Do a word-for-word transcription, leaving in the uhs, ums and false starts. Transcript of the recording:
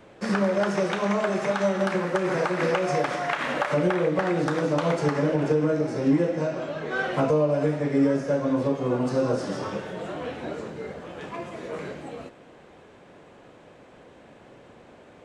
Muchísimas gracias, no, no, están realmente por todo, muchas gracias. También los hermanos en esta noche, queremos que ustedes vayan, que se diviertan. A toda la gente que ya está con nosotros, muchas gracias.